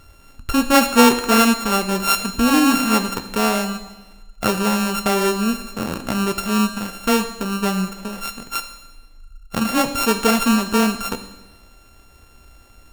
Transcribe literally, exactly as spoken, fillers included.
People's great-grandfathers had been in the habit of girls, as long as they were youthful and retained their faith in young portraits, and hoped of getting a glimpse of